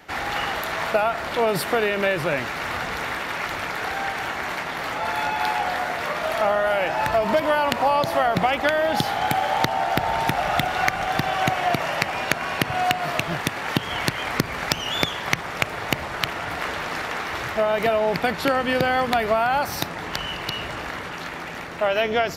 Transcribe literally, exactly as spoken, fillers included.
That was pretty amazing. All right, a big round of applause for our bikers. All right, I got a little picture of you there with my glass. All right, thank you guys.